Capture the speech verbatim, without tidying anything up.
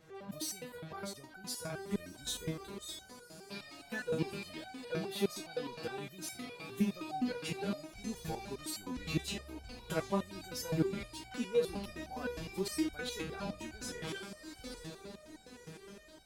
você é capaz de alcançar grandes feitos. Cada dia é uma chance para lutar e vencer. Viva com gratidão e o foco no seu objetivo. Trabalhe incansavelmente e mesmo que demore, você vai chegar onde deseja.